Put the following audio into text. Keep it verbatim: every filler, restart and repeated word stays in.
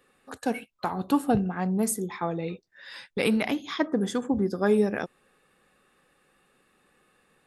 أكتر تعاطفا مع الناس اللي حواليا، لأن أي حد بشوفه بيتغير